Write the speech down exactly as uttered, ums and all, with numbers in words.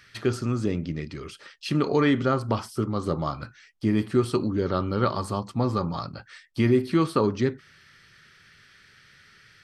başkasını zengin ediyoruz. Şimdi orayı biraz bastırma zamanı. Gerekiyorsa uyaranları azaltma zamanı. Gerekiyorsa o cep